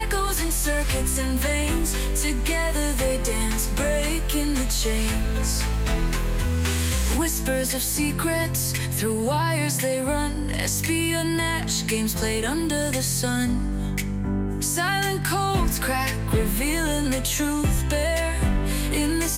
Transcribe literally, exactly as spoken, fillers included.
Echoes and circuits and veins, together they dance, breaking the chains. Whispers of secrets, through wires they run, espionage games played under the sun. Silent codes crack, revealing the truth bare in this